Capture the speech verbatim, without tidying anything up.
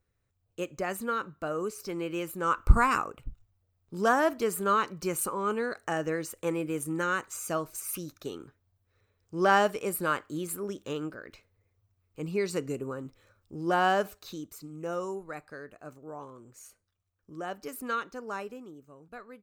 It does not boast, and it is not proud. Love does not dishonor others, and it is not self-seeking. Love is not easily angered. And here's a good one. Love keeps no record of wrongs. Love does not delight in evil, but rejoices